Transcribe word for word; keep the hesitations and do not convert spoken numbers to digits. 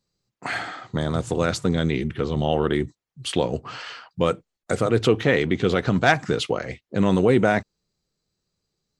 man, that's the last thing I need because I'm already slow. But I thought it's okay because I come back this way. And on the way back,